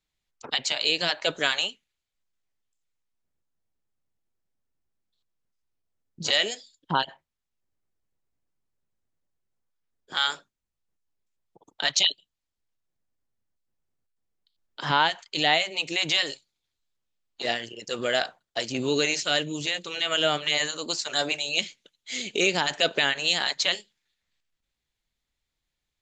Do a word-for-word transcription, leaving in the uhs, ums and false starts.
अच्छा, एक हाथ का प्राणी। जल। हाथ। हाँ। अच्छा। हाथ हिलाए निकले जल। यार ये तो बड़ा अजीबोगरीब सवाल पूछे हैं तुमने, मतलब हमने ऐसा तो कुछ सुना भी नहीं है। एक हाथ का प्राणी है, हाँ, चल।